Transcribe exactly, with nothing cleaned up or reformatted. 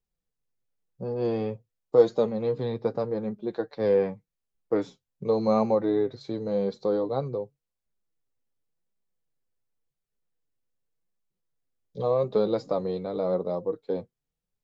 Eh, pues también infinita también implica que pues no me va a morir si me estoy ahogando. No, entonces la estamina, la verdad, porque